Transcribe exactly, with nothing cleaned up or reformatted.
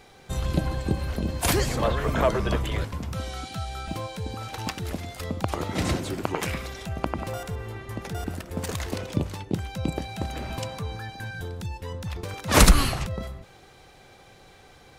You must recover the diffuser. Sensor deployed.